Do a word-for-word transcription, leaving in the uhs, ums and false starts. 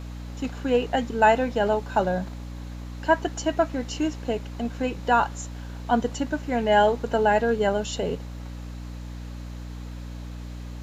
to create a lighter yellow color. Cut the tip of your toothpick and create dots on the tip of your nail with a lighter yellow shade.